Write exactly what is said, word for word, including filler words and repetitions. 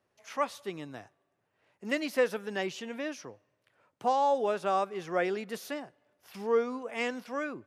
trusting in that. And then he says of the nation of Israel. Paul was of Israeli descent, through and through.